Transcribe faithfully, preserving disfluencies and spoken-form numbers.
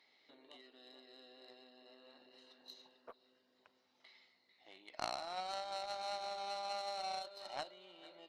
هیئت حریم